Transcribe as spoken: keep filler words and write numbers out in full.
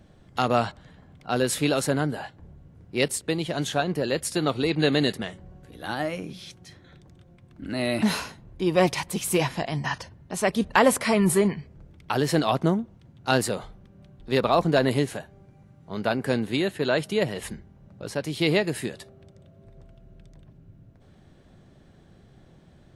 Aber alles fiel auseinander. Jetzt bin ich anscheinend der letzte noch lebende Minuteman. Vielleicht... Nee. Die Welt hat sich sehr verändert. Das ergibt alles keinen Sinn. Alles in Ordnung? Also, wir brauchen deine Hilfe. Und dann können wir vielleicht dir helfen. Was hat dich hierher geführt?